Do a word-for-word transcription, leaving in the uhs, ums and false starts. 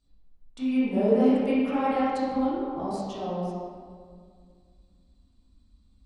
Do you know they have been cried out upon? Asked Charles.